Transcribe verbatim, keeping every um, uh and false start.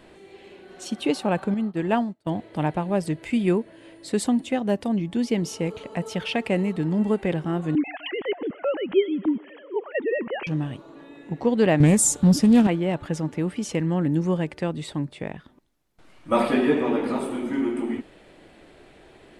Situé sur la commune de Lahontan, dans la paroisse de Puyeaux, ce sanctuaire datant du douzième siècle attire chaque année de nombreux pèlerins venus de Marie. Au cours de la messe, Monseigneur Hayet a présenté officiellement le nouveau recteur du sanctuaire. Marc Hayet, dans la grâce de Dieu, l'autorité.